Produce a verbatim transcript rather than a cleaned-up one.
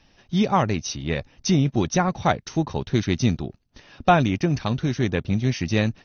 一二类企业进一步加快出口退税进度，办理正常退税的平均时间